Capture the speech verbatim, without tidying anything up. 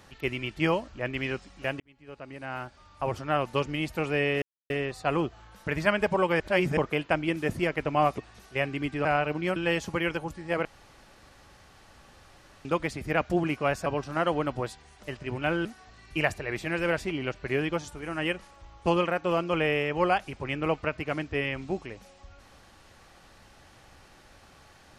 y que dimitió. Le han dimitido, le han dimitido también a, a Bolsonaro dos ministros de, de salud, precisamente por lo que dice, porque él también decía que tomaba. Le han dimitido a la reunión superior de justicia que se hiciera público a ese Bolsonaro. Bueno, pues el tribunal y las televisiones de Brasil y los periódicos estuvieron ayer todo el rato dándole bola y poniéndolo prácticamente en bucle.